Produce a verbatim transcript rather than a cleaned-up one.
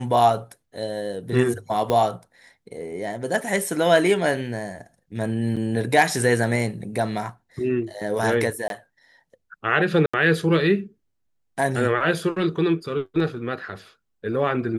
بعض، آه، بننزل مع بعض. آه، يعني بدأت أحس اللي هو ليه ما ن- ما نرجعش زي زمان نتجمع، امم. آه، ايوه. وهكذا. عارف انا معايا صوره ايه؟ انا أنهي؟ معايا الصوره اللي كنا متصورينها في المتحف اللي هو عند